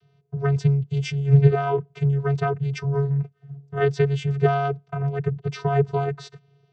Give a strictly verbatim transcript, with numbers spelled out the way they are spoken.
renting each unit out? Can you rent out each room? Right, say that you've got, I don't know, like a, a triplex,